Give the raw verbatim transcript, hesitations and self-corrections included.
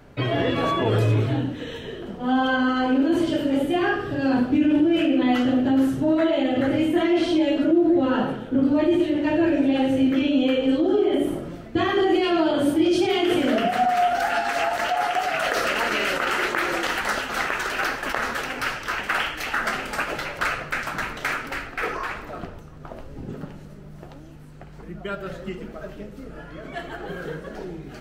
А, и у нас сейчас в гостях впервые на этом танцполе потрясающая группа, руководителями которой являются Евгения и Луис. Танго Дьявол, встречайте! Ребята, ждите.